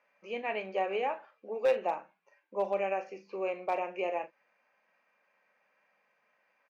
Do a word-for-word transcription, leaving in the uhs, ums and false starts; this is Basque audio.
Handienaren jabea Google da, gogorarazi zuen Barandiaran.